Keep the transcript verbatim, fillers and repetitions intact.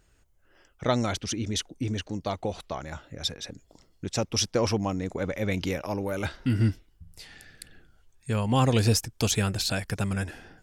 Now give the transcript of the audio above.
rangaistus ihmis, ihmiskuntaa kohtaan ja, ja se, se nyt sattui sitten osumaan niin kuin Evenkien alueelle. Mm-hmm. Joo, mahdollisesti tosiaan tässä ehkä tämmöinen